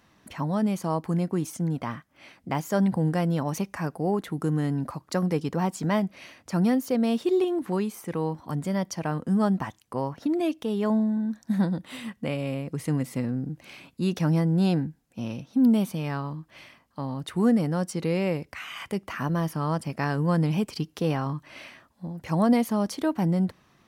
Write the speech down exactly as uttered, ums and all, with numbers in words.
병원에서 보내고 있습니다. 낯선 공간이 어색하고 조금은 걱정되기도 하지만 정연쌤의 힐링 보이스로 언제나처럼 응원받고 힘낼게요. 네, 웃음 웃음. 이경현님, 예, 힘내세요. 어, 좋은 에너지를 가득 담아서 제가 응원을 해드릴게요. 어, 병원에서 치료받는